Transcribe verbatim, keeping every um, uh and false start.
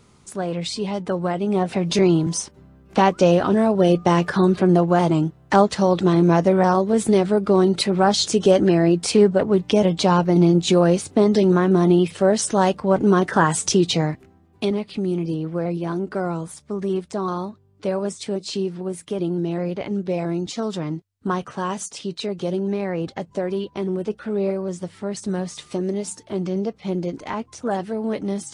Later she had the wedding of her dreams. That day on our way back home from the wedding, Elle told my mother Elle was never going to rush to get married too, but would get a job and enjoy spending my money first, like what my class teacher. In a community where young girls believed all there was to achieve was getting married and bearing children, my class teacher getting married at thirty and with a career was the first most feminist and independent act Elle ever witnessed.